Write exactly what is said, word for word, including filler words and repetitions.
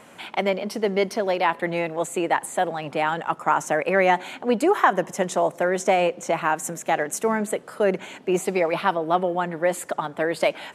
And then into the mid to late afternoon, we'll see that settling down across our area. And we do have the potential Thursday to have some scattered storms that could be severe. We have a level one risk on Thursday.